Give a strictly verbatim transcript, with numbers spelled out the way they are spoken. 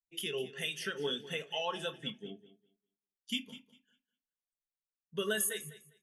Kittle, pay Trent Williams, pay all these other people, keep them. But let's say